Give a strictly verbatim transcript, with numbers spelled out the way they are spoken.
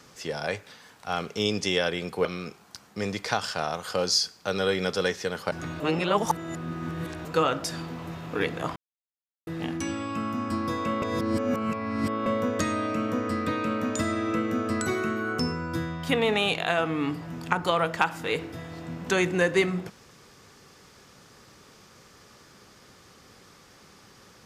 Tiau, um, un di ar un gwym mynd i cachar, achos yn yr un o daleithiau yn y chwe. Mae'n gilwch God, rydw. Cyn i ni um, agor y caffi, doedd na ddim